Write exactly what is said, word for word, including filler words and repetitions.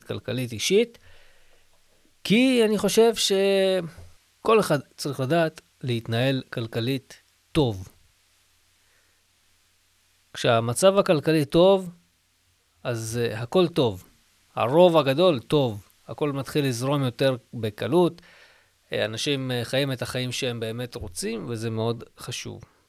כלכלית אישית, כי אני חושב שכל אחד צריך לדעת להתנהל כלכלית טוב. כשהמצב הכלכלי טוב, אז uh, הכל טוב. הרוב הגדול טוב. הכל מתחיל לזרום יותר בקלות. אנשים חיים את החיים שהם באמת רוצים, וזה מאוד חשוב.